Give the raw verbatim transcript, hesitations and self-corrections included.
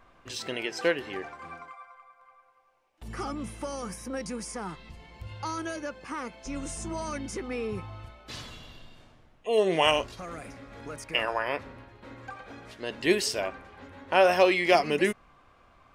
Just gonna get started here. Come forth, Medusa. Honor the pact you've sworn to me. Oh wow. Alright, let's go. Medusa? How the hell you got Medusa?